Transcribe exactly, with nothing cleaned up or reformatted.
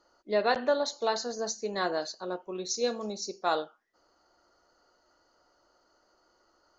Llevat de les places destinades a la policia municipal